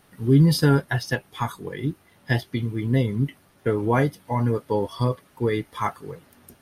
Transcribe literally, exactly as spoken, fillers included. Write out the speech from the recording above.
Windsor Estate Parkway has been renamed the Right Honourable Herb Gray Parkway.